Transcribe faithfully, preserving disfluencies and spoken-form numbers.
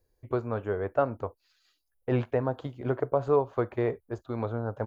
y pues no llueve tanto. El tema aquí, lo que pasó fue que estuvimos en una